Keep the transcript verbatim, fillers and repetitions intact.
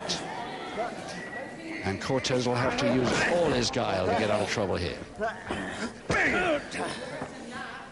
And Cortez will have to use all his guile to get out of trouble here.